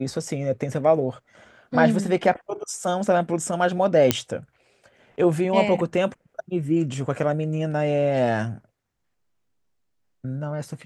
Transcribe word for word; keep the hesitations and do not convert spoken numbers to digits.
Isso assim, né, tem seu valor. Mas você Uhum. vê que a produção, sabe, é uma produção mais modesta. Eu vi um há pouco É. tempo um vídeo com aquela menina, é. Não é Sofia